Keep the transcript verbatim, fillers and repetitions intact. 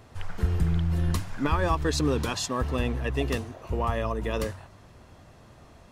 Maui offers some of the best snorkeling, I think, in Hawaii altogether.